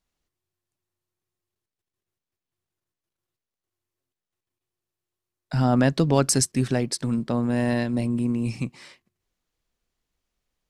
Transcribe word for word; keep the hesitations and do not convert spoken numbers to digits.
हाँ मैं तो बहुत सस्ती फ़्लाइट्स ढूंढता हूँ, मैं महंगी नहीं।